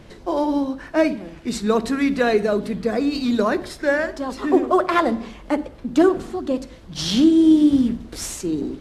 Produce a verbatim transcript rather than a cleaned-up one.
Oh, hey, it's lottery day, though, today. He likes that. Oh, oh Alan, uh, don't forget Jeepsy.